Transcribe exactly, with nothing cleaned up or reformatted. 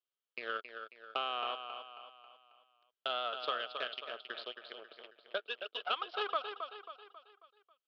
Uh, sorry, I'm catching up here. I'm excited about